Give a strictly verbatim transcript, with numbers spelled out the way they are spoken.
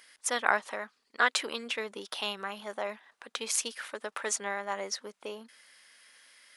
Said Arthur, Not to injure thee came I hither, but to seek for the prisoner that is with thee.